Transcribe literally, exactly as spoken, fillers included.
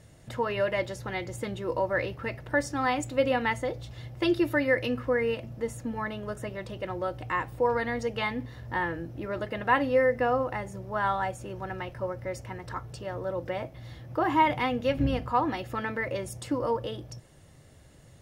Toyota just wanted to send you over a quick personalized video message. Thank you for your inquiry this morning. Looks like you're taking a look at four runners again. Um, you were looking about a year ago as well. I see one of my coworkers kind of talked to you a little bit. Go ahead and give me a call. My phone number is two oh eight